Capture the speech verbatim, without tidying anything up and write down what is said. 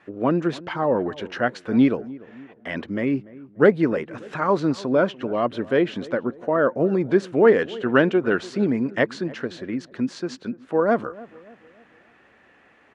wondrous power which attracts the needle, and may regulate a thousand celestial observations that require only this voyage to render their seeming eccentricities consistent forever.